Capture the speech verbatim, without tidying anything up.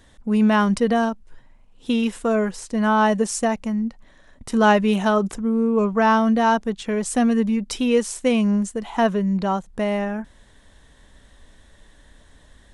We mounted up, he first and I the second, till I beheld through a round aperture some of the beauteous things that heaven doth bear.